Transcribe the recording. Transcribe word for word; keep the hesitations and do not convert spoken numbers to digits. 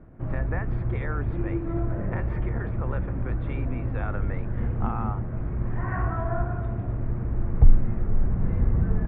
That, that scares me. That scares the living bejeebies out of me. Uh,